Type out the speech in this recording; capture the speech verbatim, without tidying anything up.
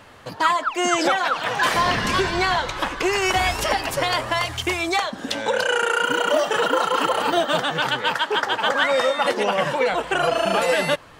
박근영, 박근영, 으라차차 그냥.